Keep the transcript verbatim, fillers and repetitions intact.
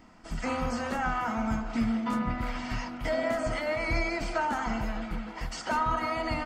Things that I would do. There's a fire starting in